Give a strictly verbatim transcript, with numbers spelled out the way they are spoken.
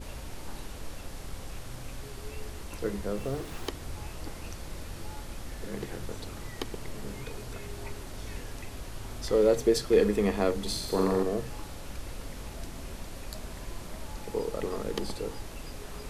I already have that. I already have that done. So that's basically everything I have just for normal. Well, I don't know what I do stuff.